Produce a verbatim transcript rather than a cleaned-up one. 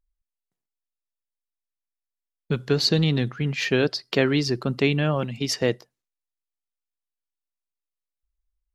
A person in a green shirt carries a container on his head.